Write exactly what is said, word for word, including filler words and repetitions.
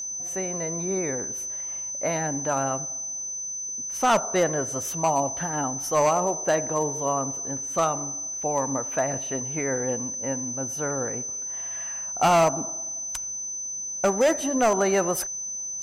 seen in years. And uh, South Bend is a small town, so I hope that goes on in some form or fashion here in, in Missouri. Um, originally, it was